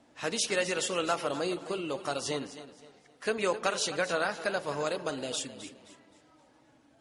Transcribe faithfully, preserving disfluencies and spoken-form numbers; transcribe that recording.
حدیث کې راځي رسول الله فرمایي کل قرض کم یو قرض ګټه راکله فهو ربا لا سدي